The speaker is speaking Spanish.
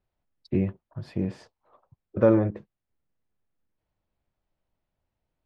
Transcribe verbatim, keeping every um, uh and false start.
Sí, así es, totalmente.